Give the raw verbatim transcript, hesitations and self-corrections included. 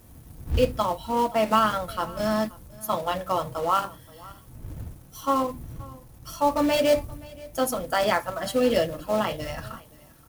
ติดต่อพ่อไปบ้างค่ะเมื่อสองวันก่อนแต่ว่าพ่อพ่อก็ไม่ได้จะสนใจอยากจะมาช่วยเหลือหนูเท่าไหร่เลยอะค่ะ